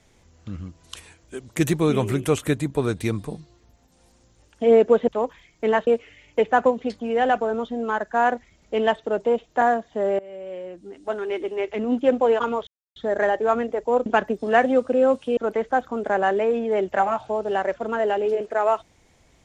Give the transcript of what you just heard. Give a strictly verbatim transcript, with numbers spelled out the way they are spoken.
Uh-huh. ¿Qué tipo de y, conflictos, qué tipo de tiempo? Eh, pues esto, en las que esta conflictividad la podemos enmarcar en las protestas, eh, bueno, en, en, en un tiempo, digamos, relativamente corto. En particular, yo creo que protestas contra la ley del trabajo, de la reforma de la ley del trabajo,